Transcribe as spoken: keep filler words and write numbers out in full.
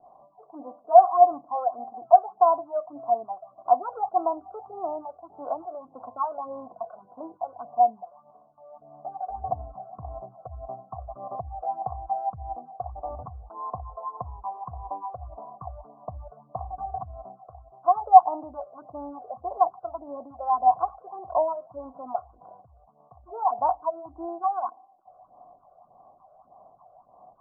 You can just go ahead and pour it into the other side of your container. I would recommend putting in a tissue underneath because I made a complete and utter mess. Kinda ended up looking a bit like somebody had either had an accident or a painful massacre. Yeah, that's how you do that.